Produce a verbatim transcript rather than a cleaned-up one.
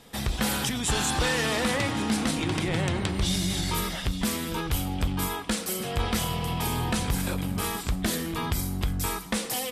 to suspect me again.